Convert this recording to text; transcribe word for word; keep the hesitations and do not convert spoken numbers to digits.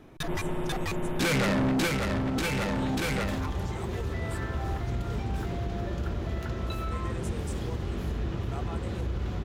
Dinner, dinner, dinner, dinner.